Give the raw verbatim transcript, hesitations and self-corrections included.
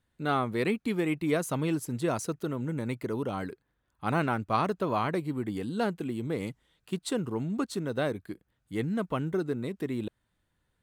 நான் வெரைட்டி வெரைட்டியா சமையல் செஞ்சு அசத்தணும்னு நினைக்கிற ஒரு ஆளு, ஆனா நான் பார்த்த வாடகை வீடு எல்லாத்துலயுமே கிச்சன் ரொம்ப சின்னதா இருக்கு, என்ன பண்றதுன்னே தெரியல.